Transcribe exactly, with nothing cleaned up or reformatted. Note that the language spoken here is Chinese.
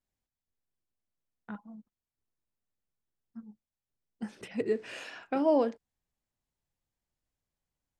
啊，嗯对对，然后我